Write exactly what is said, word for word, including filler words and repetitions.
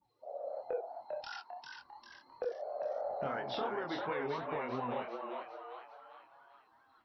All right, somewhere between one point one